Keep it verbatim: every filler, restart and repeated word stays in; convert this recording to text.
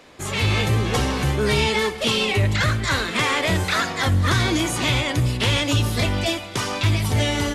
Little Peter uh-uh, had an uh upon his hand, and he flicked it, and it flew.